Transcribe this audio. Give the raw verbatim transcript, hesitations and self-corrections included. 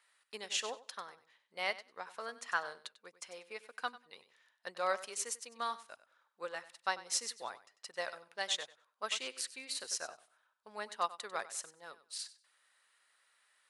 In a short time, Ned, Raffle and Talent, with Tavia for company, and Dorothy assisting Martha, were left by Missus White to their own pleasure while she excused herself and went off to write some notes.